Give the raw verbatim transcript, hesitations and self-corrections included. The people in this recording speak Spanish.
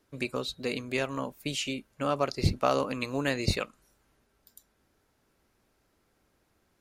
Olímpicos de Invierno Fiyi no ha participado en ninguna edición.